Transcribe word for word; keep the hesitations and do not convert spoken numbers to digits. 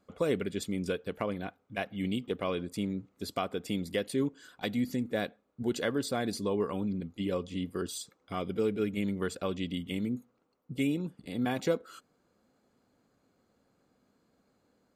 play, but it just means that they're probably not that unique. They're probably the team, the spot that teams get to. I do think that whichever side is lower owned in the B L G versus uh, the Billy Billy Gaming versus L G D Gaming game and matchup